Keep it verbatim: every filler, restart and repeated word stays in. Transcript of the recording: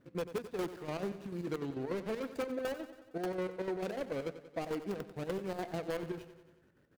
Mephisto trying to either lure her somewhere or or whatever by, you know, playing at, at larger